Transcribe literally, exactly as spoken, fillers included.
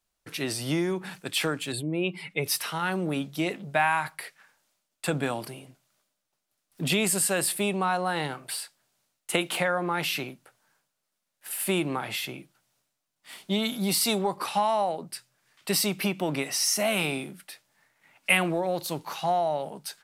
church is you, the church is me. It's time we get back to building. Jesus says, feed my lambs, take care of my sheep, feed my sheep. You, you see, we're called to see people get saved, and we're also called